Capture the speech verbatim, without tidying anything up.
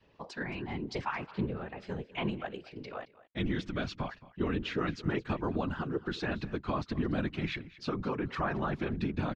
altering, and if I can do it, I feel like anybody can do it. And here's the best part. Your insurance may cover one hundred percent of the cost of your medication. So go to try life M D dot com.